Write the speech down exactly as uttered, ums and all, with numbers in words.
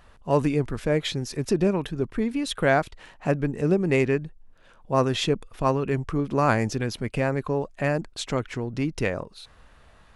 All the imperfections incidental to the previous craft had been eliminated, while the ship followed improved lines in its mechanical and structural details.